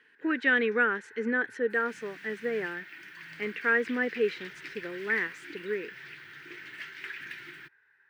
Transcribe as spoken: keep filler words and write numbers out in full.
Poor Johnny Ross is not so docile as they are, and tries my patience to the last degree.